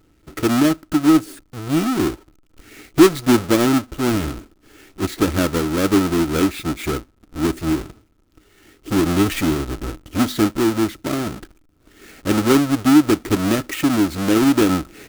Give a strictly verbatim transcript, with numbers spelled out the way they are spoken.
connect with you. His divine plan is to have a loving relationship with you. He initiated it. You simply respond. And when you do, the connection is made, and